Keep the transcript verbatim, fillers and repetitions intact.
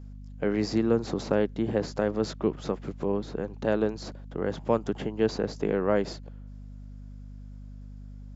A resilient society has diverse groups of peoples and talents to respond to changes as they arise.